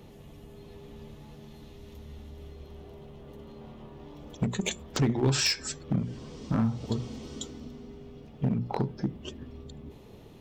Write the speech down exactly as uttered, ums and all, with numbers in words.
Teď пригла shift. А, вот. Купить.